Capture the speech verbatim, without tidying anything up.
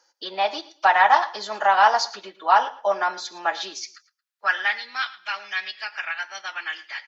Inèdit per ara és un regal espiritual on em submergisc, quan l'ànima va una mica carregada de banalitat.